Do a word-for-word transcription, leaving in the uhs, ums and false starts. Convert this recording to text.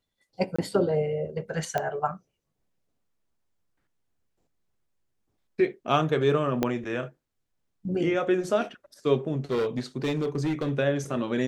e questo le, le preserva. Sì, anche è vero, è una buona idea. E Bene. a pensarci, a questo punto, discutendo così con te, mi stanno venendo